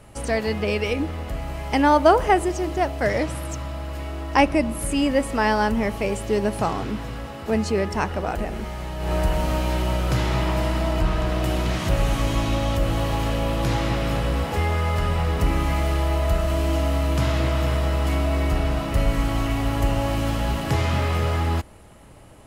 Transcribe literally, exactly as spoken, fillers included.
Started dating, and although hesitant at first, I could see the smile on her face through the phone when she would talk about him.